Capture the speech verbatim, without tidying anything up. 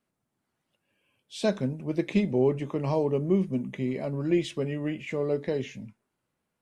Second, with the keyboard you can hold a movement key and release when you reach your location.